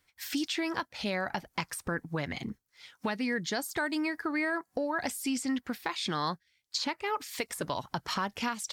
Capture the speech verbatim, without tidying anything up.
featuring a pair of expert women. Whether you're just starting your career or a seasoned professional, check out Fixable, a podcast